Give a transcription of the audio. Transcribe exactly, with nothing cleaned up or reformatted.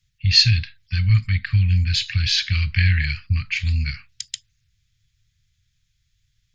He said they won't be calling this place Scarberia much longer.